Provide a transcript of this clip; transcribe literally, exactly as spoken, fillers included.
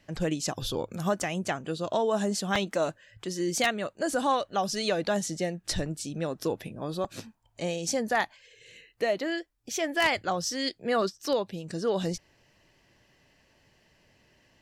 推理小说，然后讲一讲就说哦我很喜欢一个就是现在没有，那时候老师有一段时间成绩没有作品，我说诶现在对就是现在老师没有作品，可是我很